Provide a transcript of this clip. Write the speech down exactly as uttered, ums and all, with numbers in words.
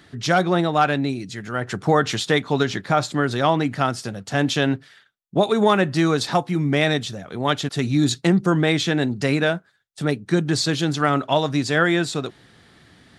juggling a lot of needs. Your direct reports, your stakeholders, your customers, they all need constant attention. What we want to do is help you manage that. We want you to use information and data to make good decisions around all of these areas so that